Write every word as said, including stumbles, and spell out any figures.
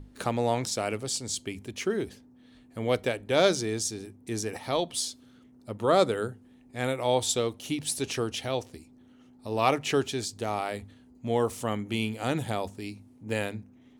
come alongside of us and speak the truth. And what that does is, is, is it helps a brother, and it also keeps the church healthy. A lot of churches die more from being unhealthy than